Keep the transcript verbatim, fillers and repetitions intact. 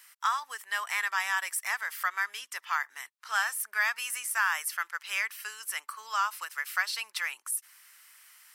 All with no antibiotics ever from our meat department. Plus, grab easy sides from prepared foods and cool off with refreshing drinks.